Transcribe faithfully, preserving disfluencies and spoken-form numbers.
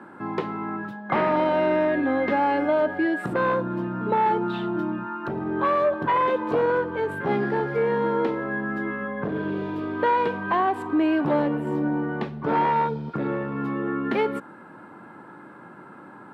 Arnold, I love you so much. All I do is think of you. They ask me what's wrong. It's